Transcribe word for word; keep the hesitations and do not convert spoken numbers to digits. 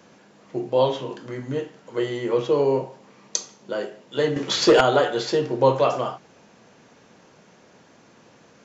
footballs we meet we also like like say uh like the same football club lah.